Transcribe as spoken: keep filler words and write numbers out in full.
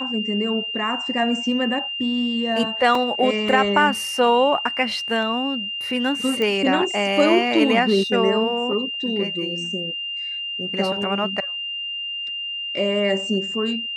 entendeu? O prato ficava em cima da pia. Então, É, ultrapassou a questão foi, financeira. finan- foi um É, ele tudo, entendeu? Foi achou. o tudo, Entendi. assim. Ele achou que estava no Então, hotel. é assim, foi